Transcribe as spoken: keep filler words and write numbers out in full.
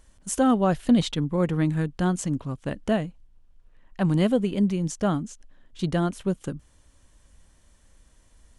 The star wife finished embroidering her dancing cloth that day, and whenever the Indians danced, she danced with them.